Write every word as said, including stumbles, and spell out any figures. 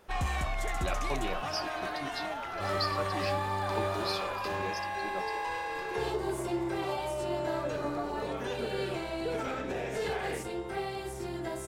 La première, c'est que toutes nos stratégies reposent sur la faiblesse des taux d'intérêt.